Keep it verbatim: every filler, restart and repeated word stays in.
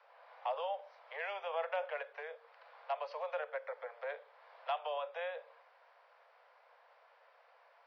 அதுவும் எழுபது வருடம் கழித்து நம்ம சுதந்திரம் பெற்ற பின்பு நம்ம வந்து